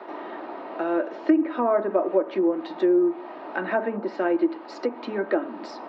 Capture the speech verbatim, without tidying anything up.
Uh, think hard about what you want to do, and having decided, stick to your guns.